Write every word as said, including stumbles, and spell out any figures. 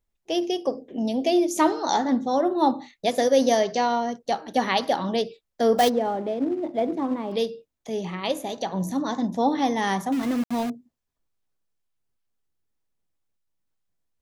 cái cái cục những cái sống ở thành phố đúng không? Giả sử bây giờ cho cho cho Hải chọn đi, từ bây giờ đến đến sau này đi, thì Hải sẽ chọn sống ở thành phố hay là sống ở nông thôn?